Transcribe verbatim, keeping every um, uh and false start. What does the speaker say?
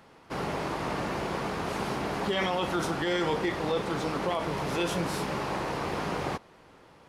Cam and lifters are good. We'll keep the lifters in the proper positions.